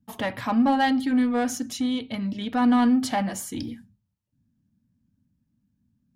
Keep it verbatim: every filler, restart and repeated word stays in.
auf der Cumberland University in Lebanon, Tennessee.